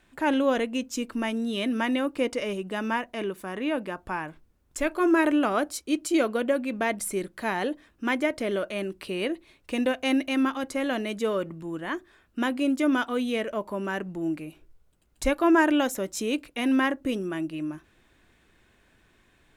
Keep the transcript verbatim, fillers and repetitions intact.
kaluwore gi chik manyien mane oket e higa mar eluf ariyo gi apar. Teko mar loch itiyo godo gi bad sirkal ma jatelo en ker, kendo en ema otelo ne jood bura ma gin joma oyier oko mar bunge. Teko mar loso chik en mar piny mangima.